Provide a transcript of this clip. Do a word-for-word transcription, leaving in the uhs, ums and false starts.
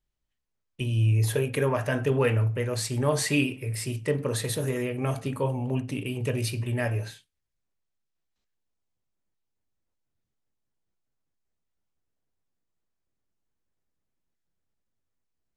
y soy creo bastante bueno, pero si no, sí, existen procesos de diagnósticos multi interdisciplinarios.